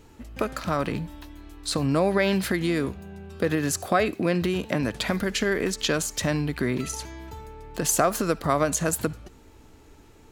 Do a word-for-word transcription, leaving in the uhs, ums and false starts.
but cloudy. So no rain for you, but it is quite windy and the temperature is just ten degrees. The south of the province has the